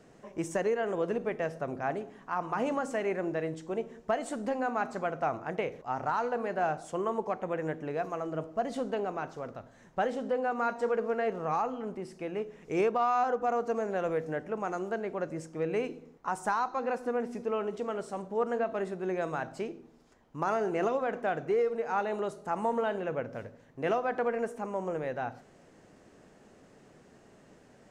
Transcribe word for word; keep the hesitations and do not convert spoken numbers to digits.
ఈ శరీరాలను వదిలిపెట్టేస్తాం, కానీ ఆ మహిమ శరీరం ధరించుకొని పరిశుద్ధంగా మార్చబడతాం. అంటే ఆ రాళ్ల మీద సున్నము కొట్టబడినట్లుగా మనందరం పరిశుద్ధంగా మార్చబడతాం. పరిశుద్ధంగా మార్చబడిపోయిన రాళ్ళను తీసుకెళ్ళి ఏబారు పర్వతం మీద నిలబెట్టినట్లు మనందరినీ కూడా తీసుకువెళ్ళి ఆ శాపగ్రస్తమైన స్థితిలో నుంచి మనం సంపూర్ణంగా పరిశుద్ధులుగా మార్చి మనల్ని నిలవబెడతాడు. దేవుని ఆలయంలో స్తంభంలా నిలబెడతాడు. నిలవబెట్టబడిన స్తంభముల మీద